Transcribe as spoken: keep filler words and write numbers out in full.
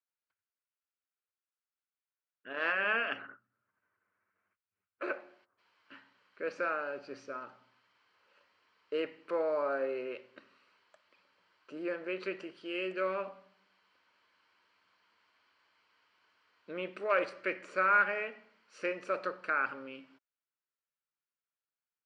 Eh, questa ci sta. E poi ti- io invece ti chiedo, mi puoi spezzare senza toccarmi?